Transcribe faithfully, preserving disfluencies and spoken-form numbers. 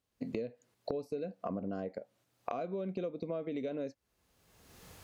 ඉතින් කෝසල අමරනායක ආයුබෝවන් කියලා ඔබතුමා පිළිගන්නවා